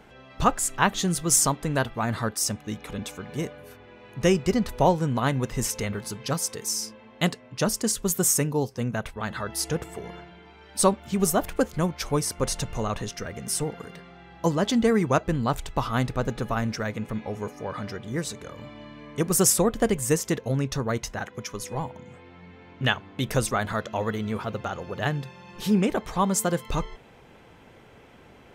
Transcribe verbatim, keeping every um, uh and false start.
Puck's actions was something that Reinhardt simply couldn't forgive. They didn't fall in line with his standards of justice, and justice was the single thing that Reinhardt stood for. So he was left with no choice but to pull out his dragon sword, a legendary weapon left behind by the Divine Dragon from over four hundred years ago. It was a sword that existed only to right that which was wrong. Now, because Reinhardt already knew how the battle would end, he made a promise that if Puck